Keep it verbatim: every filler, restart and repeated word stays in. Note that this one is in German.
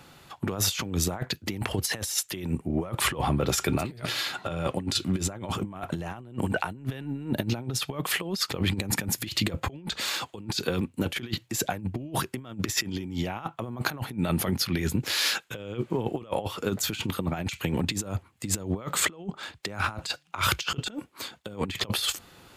Und du hast es schon gesagt, den Prozess, den Workflow haben wir das genannt. Ja. Und wir sagen auch immer lernen und anwenden entlang des Workflows, glaube ich, ein ganz, ganz wichtiger Punkt. Und ähm, natürlich ist ein Buch immer ein bisschen linear, aber man kann auch hinten anfangen zu lesen äh, oder auch äh, zwischendrin reinspringen. Und dieser, dieser Workflow, der hat acht Schritte. Äh, und ich glaube, es